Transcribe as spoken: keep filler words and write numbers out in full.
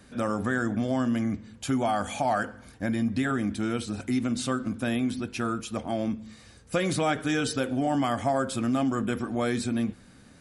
that are very warming to our heart and endearing to us, even certain things, the church, the home. Things like this that warm our hearts in a number of different ways. And in